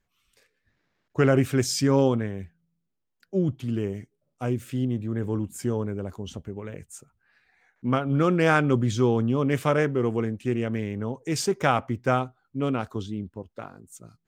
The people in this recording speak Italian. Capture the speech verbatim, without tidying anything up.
quella riflessione utile ai fini di un'evoluzione della consapevolezza, ma non ne hanno bisogno, ne farebbero volentieri a meno, e se capita non ha così importanza.